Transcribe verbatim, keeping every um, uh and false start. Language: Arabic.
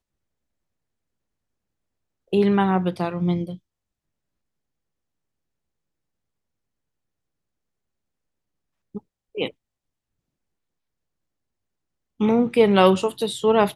ايه الملعب بتاع الرومان ده؟ ممكن لو شفت الصورة